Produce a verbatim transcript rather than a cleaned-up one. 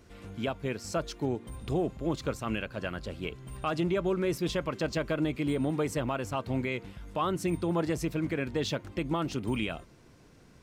या फिर सच को धो पोंछ कर सामने रखा जाना चाहिए? आज इंडिया बोल में इस विषय पर चर्चा करने के लिए मुंबई से हमारे साथ होंगे पान सिंह तोमर जैसी फिल्म के निर्देशक तिग्मांशु धूलिया।